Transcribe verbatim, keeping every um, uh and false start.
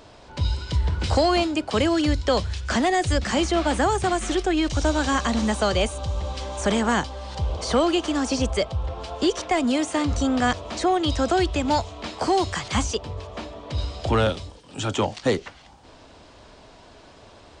講演でこれを言うと必ず会場がざわざわするという言葉があるんだそうです。それは衝撃の事実、生きた乳酸菌が腸に届いても効果なし。これ社長、はい、